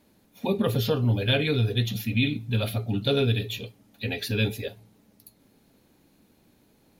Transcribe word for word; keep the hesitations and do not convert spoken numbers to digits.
Fue profesor numerario de Derecho Civil de la Facultad de Derecho, en excedencia.